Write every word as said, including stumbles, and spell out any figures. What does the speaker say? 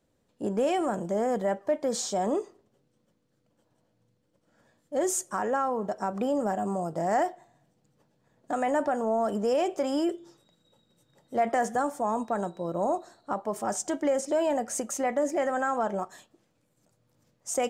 இதே வந்து repetition is allowed அப்படின்னு வரும்போது நம்ம என்ன பண்ணுவோம், இதே த்ரீ லெட்டர்ஸ் தான் ஃபார்ம் பண்ண போகிறோம். அப்போ ஃபஸ்ட்டு பிளேஸ்லேயும் எனக்கு சிக்ஸ் லெட்டர்ஸில் எது வேணால் வரலாம். செக்